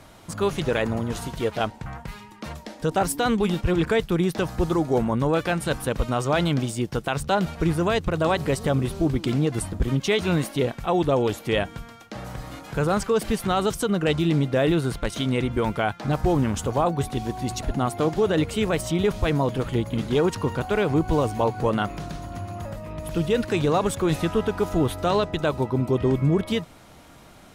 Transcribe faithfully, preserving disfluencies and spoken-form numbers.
федерального университета. Татарстан будет привлекать туристов по-другому. Новая концепция под названием «Визит Татарстан» призывает продавать гостям республики не достопримечательности, а удовольствие. Казанского спецназовца наградили медалью за спасение ребенка. Напомним, что в августе две тысячи пятнадцатого года Алексей Васильев поймал трехлетнюю девочку, которая выпала с балкона. Студентка Елабужского института ка эф у стала педагогом года Удмуртии.